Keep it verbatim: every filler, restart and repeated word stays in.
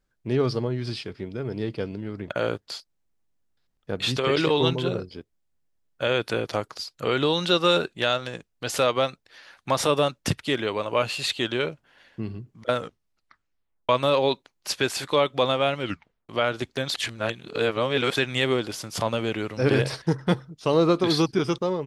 Niye o zaman yüz iş yapayım değil mi? Niye kendimi yorayım? Evet. Ya bir İşte öyle teşvik olmalı olunca bence. evet evet haklısın. Öyle olunca da yani mesela ben masadan tip geliyor bana, bahşiş geliyor. Hı hı. Ben bana o spesifik olarak bana verme verdiklerini cümle. Evren ve Löfleri niye böylesin? Sana veriyorum diye. Evet. Sana zaten Üst, uzatıyorsa tamam.